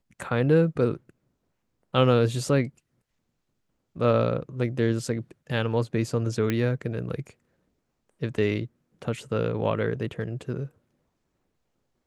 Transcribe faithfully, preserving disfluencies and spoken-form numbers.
kind of, but I don't know. It's just like uh like there's like animals based on the zodiac, and then like if they touch the water, they turn into